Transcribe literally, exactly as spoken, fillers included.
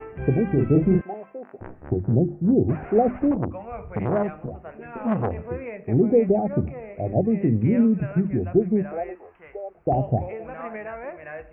to make your business more efficient, which makes you less busy. Right Check, invoices, legal documents, and everything you need to keep your business running with Stamps dot com.